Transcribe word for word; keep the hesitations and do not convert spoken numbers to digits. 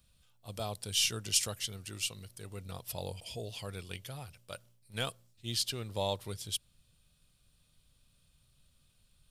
about the sure destruction of Jerusalem if they would not follow wholeheartedly God. But no, he's too involved with his